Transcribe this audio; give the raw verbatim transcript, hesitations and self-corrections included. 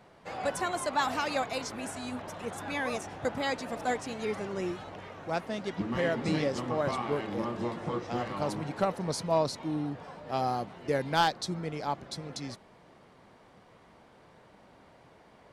But tell us about how your H B C U experience prepared you for thirteen years in the league. Well, I think it prepared me as far as work ethic, uh, because when you come from a small school, uh, there are not too many opportunities.